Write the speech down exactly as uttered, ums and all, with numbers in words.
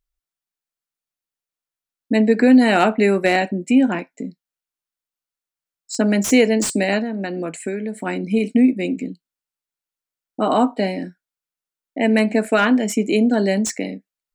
Man begynder at opleve verden direkte, så man ser den smerte, man måtte føle fra en helt ny vinkel, og opdager, at man kan forandre sit indre landskab